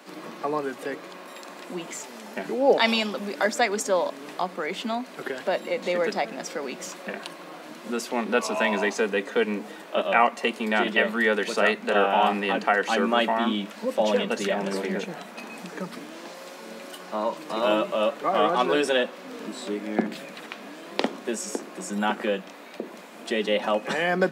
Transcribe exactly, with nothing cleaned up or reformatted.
How long did it take? Weeks. Yeah. Cool. I mean, we, our site was still operational, okay. but it, they were attacking us for weeks. Yeah. This one, that's the thing, is they said they couldn't, uh, without taking down J J, every other site up? that uh, are on the entire I, server I might farm. be falling into the atmosphere. Oh, uh, uh, uh, uh, uh, I'm losing it. Let's see here. This, this is not good. J J, help.